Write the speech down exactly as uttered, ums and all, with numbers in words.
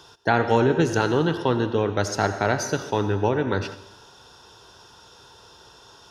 در قالب زنان خانه‌دار و سرپرست خانوار مشهور